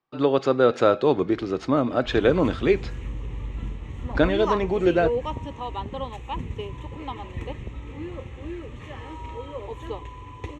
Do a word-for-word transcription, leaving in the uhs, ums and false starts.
לא רצה בהצעתו בביטלס עצמם עד שלנון החליט. כנראה בניגוד לדעת.